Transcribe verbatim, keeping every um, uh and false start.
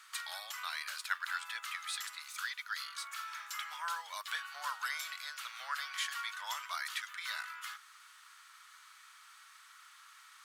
all night as temperatures dip to sixty-three degrees. Tomorrow, a bit more rain in the morning, should be gone by two p m